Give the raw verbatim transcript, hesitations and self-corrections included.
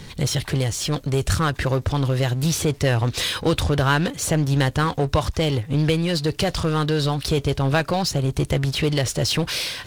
La circulation des trains a pu reprendre vers dix-sept heures. Autre drame, samedi matin au Portel. Une baigneuse de quatre-vingt-deux ans qui était en vacances. Elle était habituée de la station.